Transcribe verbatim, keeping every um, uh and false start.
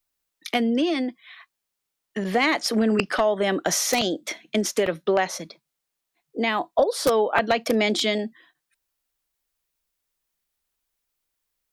And then that's when we call them a saint instead of blessed. Now, also, I'd like to mention